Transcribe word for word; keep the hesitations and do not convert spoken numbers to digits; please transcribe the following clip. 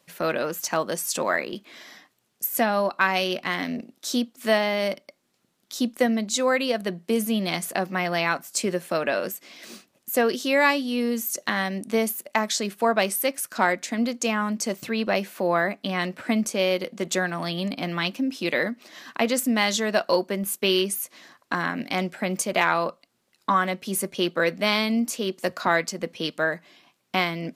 photos tell the story. So I um, keep the keep the majority of the busyness of my layouts to the photos. So here I used um, this actually four by six card, trimmed it down to three by four, and printed the journaling in my computer. I just measure the open space um, and print it out on a piece of paper, then tape the card to the paper and